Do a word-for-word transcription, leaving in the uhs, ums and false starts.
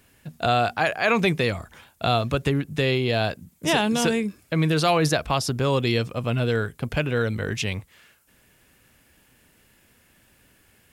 Uh, I, I don't think they are. Uh, but they, they, uh, yeah, so, no, so, they, I mean, there's always that possibility of, of another competitor emerging.